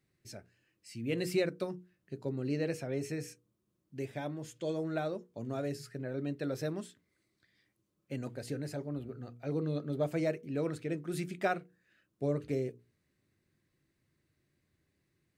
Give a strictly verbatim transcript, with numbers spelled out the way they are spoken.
Si bien es cierto que como líderes a veces dejamos todo a un lado, o no a veces, generalmente lo hacemos, en ocasiones algo nos, no, algo no, nos va a fallar y luego nos quieren crucificar porque